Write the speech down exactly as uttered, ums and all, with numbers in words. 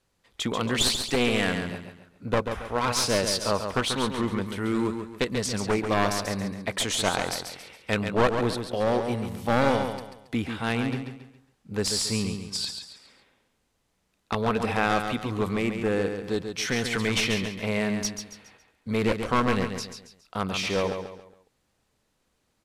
to understand the process of personal improvement through fitness and weight loss and exercise, and what was all involved behind the scenes. I wanted to have people who have made the, the transformation and made it permanent on the show.